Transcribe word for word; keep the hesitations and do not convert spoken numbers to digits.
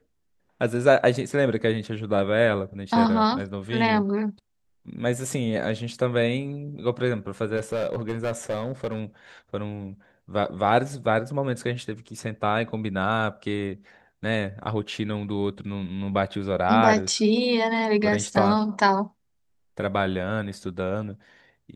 Às vezes a, a gente, você lembra que a gente ajudava ela quando a gente era Aham, mais novinho? lembro. Mas assim, a gente também, igual, por exemplo, para fazer essa organização, foram, foram va- vários, vários momentos que a gente teve que sentar e combinar, porque, né, a rotina um do outro não, não batia os Não horários, batia, né? por a gente estar Ligação e tal. trabalhando, estudando.